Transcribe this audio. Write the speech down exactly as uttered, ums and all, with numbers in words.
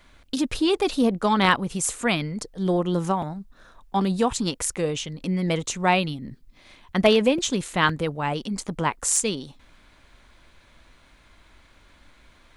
It appeared that he had gone out with his friend, Lord Lavant, on a yachting excursion in the Mediterranean, and they eventually found their way into the Black Sea.